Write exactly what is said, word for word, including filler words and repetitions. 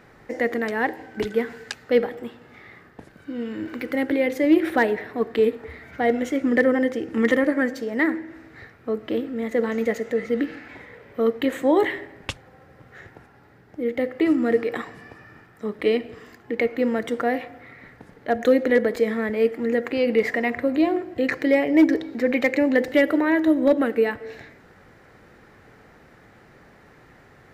लगता इतना यार, गिर गया, कोई बात नहीं। hmm, कितने प्लेयर से भी फाइव, ओके फाइव में से एक मर्डर होना चाहिए, मर्डर होना चाहिए ना। ओके मैं यहाँ से बाहर नहीं जा सकता वैसे भी। ओके फोर, डिटेक्टिव मर गया। ओके डिटेक्टिव मर चुका है। अब दो ही प्लेयर बचे हैं। हाँ एक मतलब कि एक डिस्कनेक्ट हो गया, एक प्लेयर ने जो डिटेक्टिव गलत प्लेयर को मारा तो वो मर गया।